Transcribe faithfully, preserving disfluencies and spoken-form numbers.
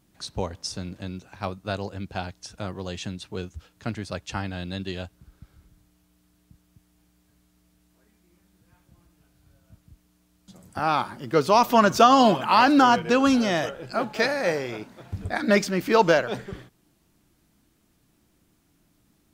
exports and, and how that'll impact uh, relations with countries like China and India. Ah, it goes off on its own. I'm not doing it. Okay. That makes me feel better.